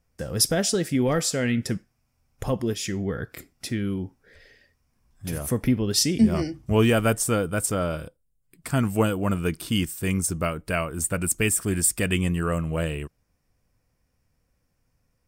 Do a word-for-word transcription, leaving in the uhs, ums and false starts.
though, especially if you are starting to publish your work to, to yeah. for people to see. Mm-hmm. Yeah. Well, yeah, that's a, that's a kind of one, one of the key things about doubt is that it's basically just getting in your own way.